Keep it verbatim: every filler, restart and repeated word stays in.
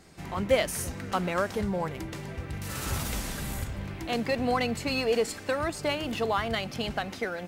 on this American Morning. And good morning to you. It is Thursday, July nineteenth. I'm Kieran.